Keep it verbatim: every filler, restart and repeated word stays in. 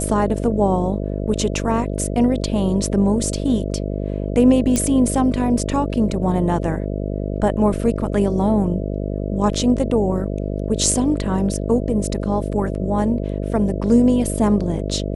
side of the wall, which attracts and retains the most heat. They may be seen sometimes talking to one another, but more frequently alone, watching the door, which sometimes opens to call forth one from the gloomy assemblage.